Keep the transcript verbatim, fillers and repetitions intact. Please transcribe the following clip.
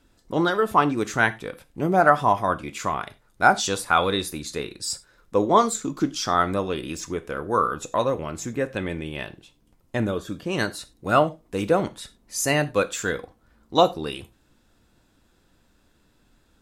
They'll never find you attractive, no matter how hard you try. That's just how it is these days. The ones who could charm the ladies with their words are the ones who get them in the end. And those who can't, well, they don't. Sad but true. Luckily,